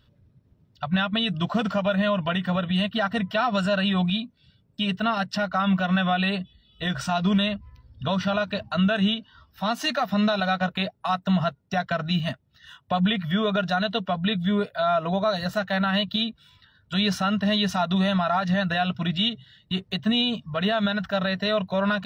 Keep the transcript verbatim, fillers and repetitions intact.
अपने आप में ये दुखद खबर है और बड़ी खबर भी है कि आखिर क्या वजह रही होगी कि इतना अच्छा काम करने वाले एक साधु ने गौशाला के अंदर ही फांसी का फंदा लगा करके आत्महत्या कर दी है। पब्लिक व्यू अगर जाने तो पब्लिक व्यू लोगों का ऐसा कहना है कि जो ये संत हैं, ये साधु हैं, महाराज हैं दयालपुरी जी, ये इतनी बढ़िया मेहनत कर रहे थे और कोरोना